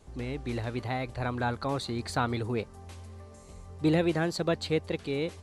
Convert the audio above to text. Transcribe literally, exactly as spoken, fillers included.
में बिल्हा विधायक धर्मलाल कौशिक शामिल हुए। बिल्हा विधानसभा क्षेत्र के